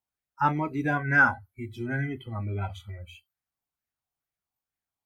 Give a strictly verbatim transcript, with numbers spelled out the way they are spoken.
اما دیدم نه، هیچ جوره نمیتونم ببخشمش.